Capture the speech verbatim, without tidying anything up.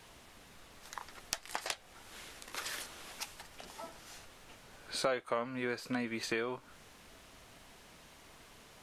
SOCOM, U S Navy SEAL.